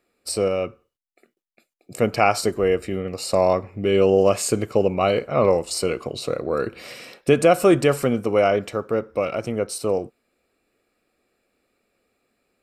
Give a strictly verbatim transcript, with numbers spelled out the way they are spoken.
It's a fantastic way of viewing the song. Maybe a little less cynical than my, I don't know if cynical is the right word. They're definitely different in the way I interpret, but I think that's still